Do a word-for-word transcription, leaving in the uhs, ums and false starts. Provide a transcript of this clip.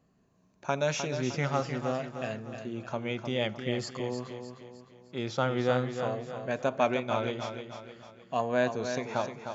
Partnerships between hospitals and the community and preschools is one reason for better public knowledge on where to seek help.